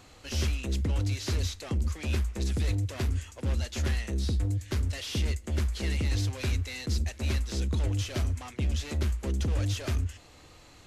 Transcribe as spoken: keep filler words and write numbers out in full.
Machines blown to your system. Cream is the victim of all that trance. That shit can't enhance the way you dance. At the end is a culture. My music will torture.